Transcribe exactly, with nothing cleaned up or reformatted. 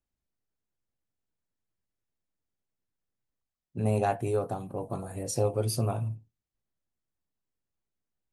Negativo tampoco, no es deseo personal.